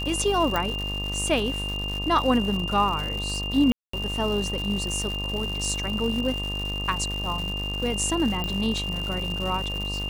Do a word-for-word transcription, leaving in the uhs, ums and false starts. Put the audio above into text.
Is he all right? Safe? Not one of them gars, you know, the fellows that use a silk cord to strangle you with? Asked Thom, who had some imagination regarding garroters.